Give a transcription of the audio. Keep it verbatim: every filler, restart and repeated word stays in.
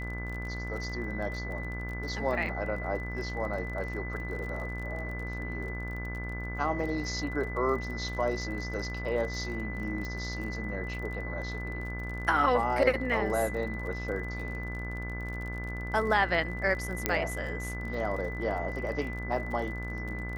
let's do the next one. This okay. one, I don't. I this one I, I feel pretty good about uh, for you. How many secret herbs and spices does K F C use to season their chicken recipe? Oh, Five, goodness. eleven, or thirteen? eleven herbs and spices. Yeah, nailed it. Yeah, I think I think that might